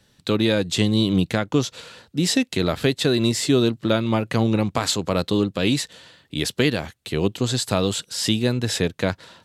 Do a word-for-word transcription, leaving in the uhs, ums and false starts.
Victoria Jenny Mikakos dice que la fecha de inicio del plan marca un gran paso para todo el país y espera que otros estados sigan de cerca